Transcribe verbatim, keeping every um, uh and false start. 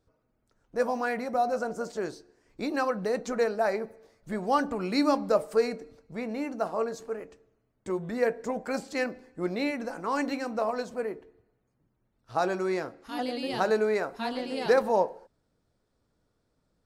Therefore, my dear brothers and sisters, in our day-to-day life, if we want to live up the faith, we need the Holy Spirit. To be a true Christian, you need the anointing of the Holy Spirit. Hallelujah. Hallelujah. Hallelujah. Hallelujah. Therefore,